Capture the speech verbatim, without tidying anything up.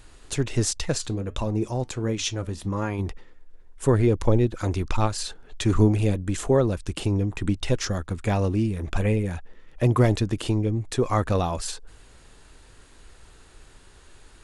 answered his testament upon the alteration of his mind. For he appointed Antipas, to whom he had before left the kingdom, to be tetrarch of Galilee and Perea, and granted the kingdom to Archelaus.